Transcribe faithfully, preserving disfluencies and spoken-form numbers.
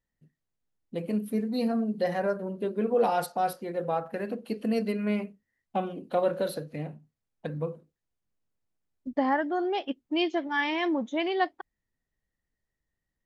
लेकिन फिर भी हम देहरादून के बिल्कुल आसपास की अगर बात करें तो कितने दिन में हम कवर कर सकते हैं लगभग? देहरादून में इतनी जगहें हैं, मुझे नहीं लगता